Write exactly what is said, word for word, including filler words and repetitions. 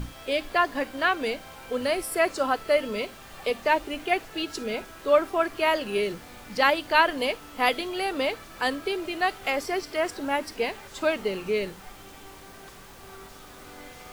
एकटा घटना में उन्नैस सए चौहत्तरि में एकटा क्रिकेट पिच में तोड़फोड़ कयल गेल, जाहि कारणे हेडिंग्ले में अंतिम दिनक एशेज टेस्ट मैच के छोड़ि देल गेल।